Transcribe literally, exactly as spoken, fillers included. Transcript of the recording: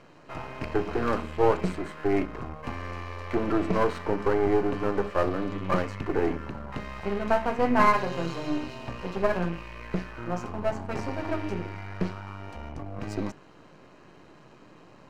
Eu tenho a forte suspeita que um dos nossos companheiros anda falando demais por aí. Ele não vai fazer nada com a gente, eu te garanto. Nossa conversa foi super tranquila. Você não